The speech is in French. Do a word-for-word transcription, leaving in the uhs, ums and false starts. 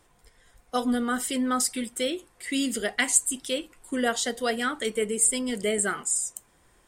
Ornements finement sculptés, cuivre astiqué, couleurs chatoyantes étaient des signes d'aisance.